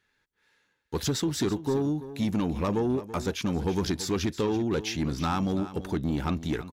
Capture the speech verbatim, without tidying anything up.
Potřesou si rukou, kývnou hlavou a začnou hovořit složitou, leč jim známou obchodní hantýrkou.